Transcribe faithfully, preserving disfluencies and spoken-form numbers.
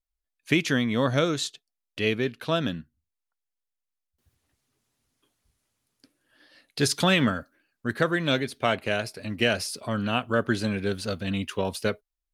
featuring your host, David Clemon. Disclaimer: Recovery Nuggets podcast and guests are not representatives of any twelve-step